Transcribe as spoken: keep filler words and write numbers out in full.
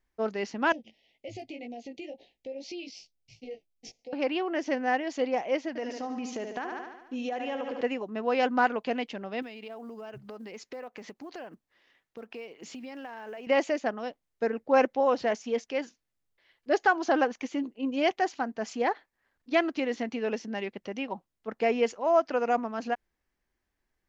de ese mar. Ese tiene más sentido. Pero sí, si escogería un escenario, sería ese del zombie Z y haría lo que te digo, me voy al mar, lo que han hecho, ¿no ve? Me iría a un lugar donde espero que se pudran. Porque si bien la, la idea es esa, ¿no ve? Pero el cuerpo, o sea, si es que es, no estamos hablando, es que si esta es fantasía, ya no tiene sentido el escenario que te digo, porque ahí es otro drama más largo.